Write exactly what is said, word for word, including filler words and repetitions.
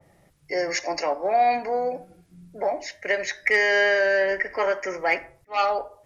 os contra o bombo. Bom, esperamos que, que corra tudo bem. Pessoal,